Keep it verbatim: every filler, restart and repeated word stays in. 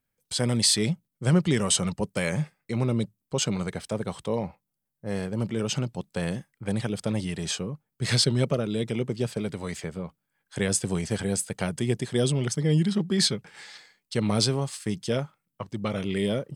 σε ένα νησί. Δεν με πληρώσανε ποτέ. Ήμουνα, πόσο ήμουνα, δεκαεπτά δεκαοκτώ. Ε, δεν με πληρώσανε ποτέ. Δεν είχα λεφτά να γυρίσω. Πήγα σε μια παραλία και λέω: παιδιά, θέλετε βοήθεια εδώ? Χρειάζεται βοήθεια, χρειάζεται κάτι, γιατί χρειάζομαι λεφτά για να γυρίσω πίσω. Και μάζευα φύκια από την παραλία